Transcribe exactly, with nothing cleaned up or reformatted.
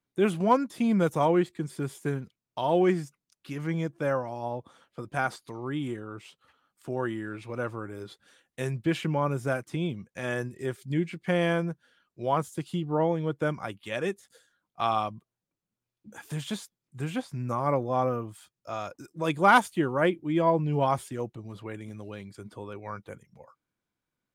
There's one team that's always consistent, always giving it their all for the past three years, four years, whatever it is, and Bishamon is that team. And if New Japan wants to keep rolling with them, I get it. Um, there's just there's just not a lot of uh, like last year, right? We all knew Aussie Open was waiting in the wings until they weren't anymore.